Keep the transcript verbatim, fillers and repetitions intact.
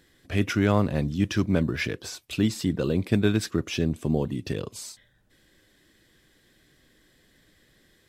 Patreon and YouTube memberships. Please see the link in the description for more details.